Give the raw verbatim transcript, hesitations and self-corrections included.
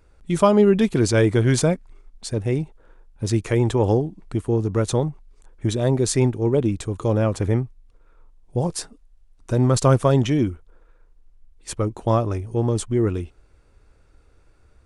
"You find me ridiculous, eh, Cahusac?" said he, as he came to a halt before the Breton, whose anger seemed already to have gone out of him. "What? Then must I find you?" He spoke quietly, almost wearily.